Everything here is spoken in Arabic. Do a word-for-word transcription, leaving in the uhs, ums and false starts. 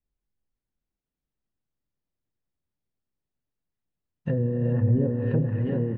آه، هي الفن